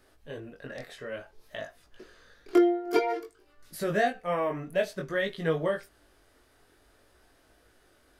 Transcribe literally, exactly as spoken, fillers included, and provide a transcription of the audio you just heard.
and an extra F. So that um, that's the break. You know, work